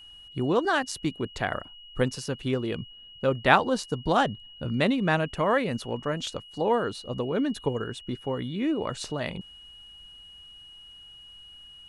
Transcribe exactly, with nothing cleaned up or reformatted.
You will not speak with Tara, Princess of Helium, though doubtless the blood of many Manatorians will drench the floors of the women's quarters before you are slain."